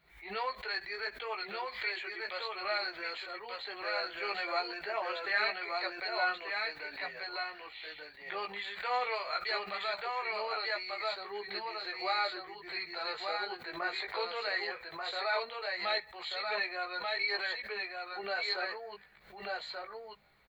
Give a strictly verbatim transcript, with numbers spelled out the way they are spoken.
Inoltre il direttore dell'ufficio di pastorale della salute della regione Valle d'Aosta e anche cappellano ospedaliero. Don Isidoro abbiamo parlato di salute diseguale, di diritto alla salute, ma secondo lei sarà mai possibile garantire una salute, una salute